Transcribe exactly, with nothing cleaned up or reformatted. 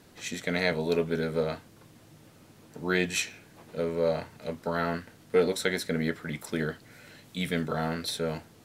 she's going to have a little bit of a ridge of, uh, of brown, but it looks like it's going to be a pretty clear, even brown. So